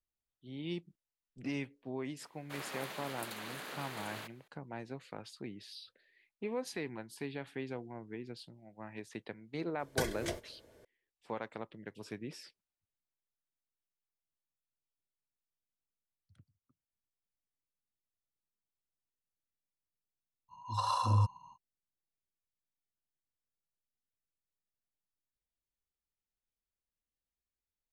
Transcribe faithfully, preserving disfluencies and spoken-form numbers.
E depois comecei a falar, nunca mais, nunca mais eu faço isso. E você, mano, você já fez alguma vez assim, uma receita mirabolante? Fora aquela primeira que você disse?